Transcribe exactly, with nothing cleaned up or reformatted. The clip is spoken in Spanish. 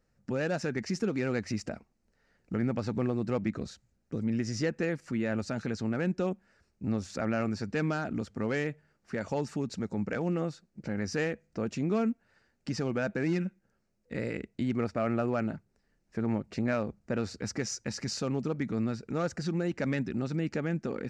Poder hacer que exista lo que quiero que exista. Lo mismo pasó con los nootrópicos. dos mil diecisiete fui a Los Ángeles a un evento, nos hablaron de ese tema, los probé, fui a Whole Foods, me compré unos, regresé, todo chingón, quise volver a pedir eh, y me los pagaron en la aduana. Fue como, chingado, pero es que, es, es que son nootrópicos, no es, no, es que es un medicamento, no es un medicamento, es,